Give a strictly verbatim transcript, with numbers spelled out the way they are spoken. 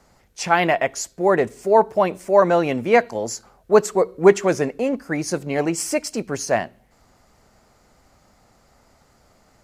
China exported four point four million vehicles, which was an increase of nearly sixty percent.